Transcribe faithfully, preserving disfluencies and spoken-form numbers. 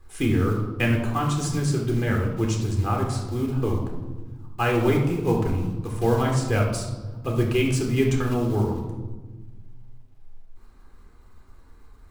fear, and a consciousness of demerit which does not exclude hope, I await the opening before my steps of the gates of the eternal world.